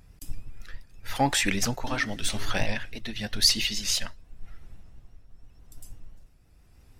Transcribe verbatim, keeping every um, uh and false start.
Frank suit les encouragements de son frère et devient aussi physicien.